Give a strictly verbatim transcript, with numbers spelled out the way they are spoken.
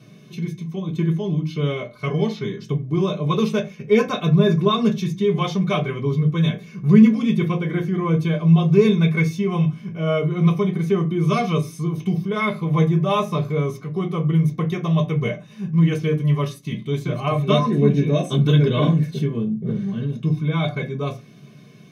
через телефон, телефон лучше хороший, чтобы было... Потому что это одна из главных частей в вашем кадре, вы должны понять. Вы не будете фотографировать модель на красивом, э, на фоне красивого пейзажа с, в туфлях, в адидасах, с какой-то, блин, с пакетом АТБ. Ну, если это не ваш стиль. То есть, в а в данном случае... Андерграунд, чего? Нормально. В туфлях, адидас.